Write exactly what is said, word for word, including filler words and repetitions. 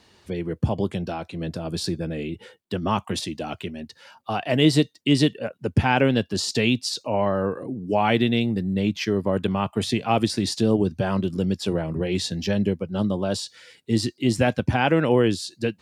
a Republican document, obviously, than a democracy document. Uh, and is it is it uh, the pattern that the states are widening the nature of our democracy, obviously still with bounded limits around race and gender, but nonetheless, is is that the pattern, or is that